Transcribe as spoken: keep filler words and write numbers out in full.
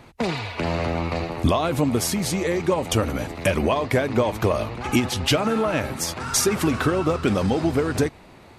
Live from the C C A Golf Tournament at Wildcat Golf Club, it's John and Lance, safely curled up in the Mobile Veritex